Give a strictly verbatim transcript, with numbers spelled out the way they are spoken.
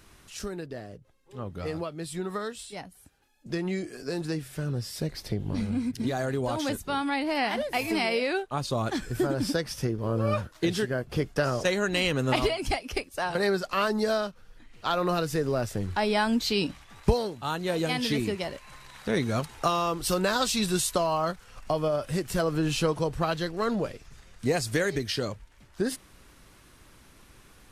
Trinidad. Oh, God. In what, Miss Universe? Yes. Then you, then they found a sex tape on her. Yeah, I already watched Don't it. Don't whisper, I'm right here. I, I can hear you. I saw it. They found a sex tape on her, and she got kicked out. Say her name, and then I'll... I didn't get kicked out. Her name is Anya. I don't know how to say the last name. Ayang-Chi. Boom. Anya Ayang-Chi. You'll get it. There you go. Um, so now she's the star of a hit television show called Project Runway. Yes, very big show. This